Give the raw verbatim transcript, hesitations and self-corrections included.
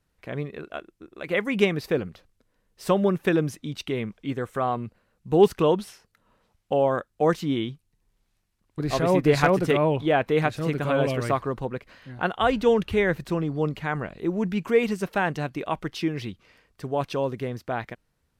Okay, I mean, like every game is filmed. Someone films each game, either from both clubs or R T E. Well, they Obviously, show, they, they have to the take. Goal. Yeah, they have they to take the, the highlights for right. Soccer Republic. Yeah. And I don't care if it's only one camera. It would be great as a fan to have the opportunity to watch all the games back.